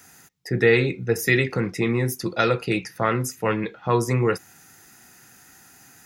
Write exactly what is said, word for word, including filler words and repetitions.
Today, the city continues to allocate funds for housing restoration.